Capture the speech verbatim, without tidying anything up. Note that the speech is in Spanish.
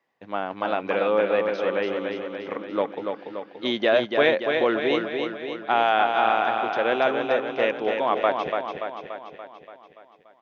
Es más malandro de Venezuela y loco. Y ya después volví a escuchar el álbum que tuvo con Apache.